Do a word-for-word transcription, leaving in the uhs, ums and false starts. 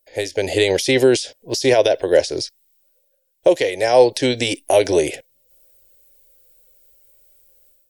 He's been hitting receivers. We'll see how that progresses. Okay, now to the ugly.